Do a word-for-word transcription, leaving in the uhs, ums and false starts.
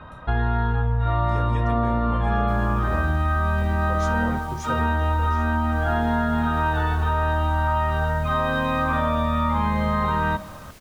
havia també un guanyador en qualsevol procediment de cos.